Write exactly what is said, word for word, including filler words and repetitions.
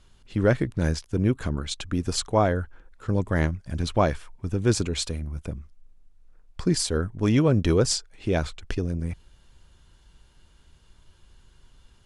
He recognized the newcomers to be the squire, Colonel Graham, and his wife, with a visitor staying with them. "Please, sir, will you undo us?" he asked appealingly.